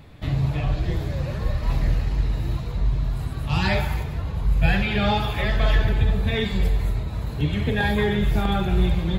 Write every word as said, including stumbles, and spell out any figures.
Alright, but I need all everybody participation. If you cannot hear these songs, I need you.